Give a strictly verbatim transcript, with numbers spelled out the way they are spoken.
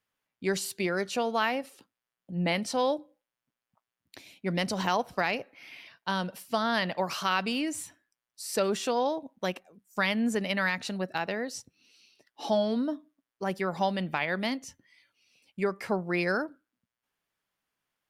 your spiritual life, mental, your mental health, right? Um, fun or hobbies, social, like friends and interaction with others, home, like your home environment, your career,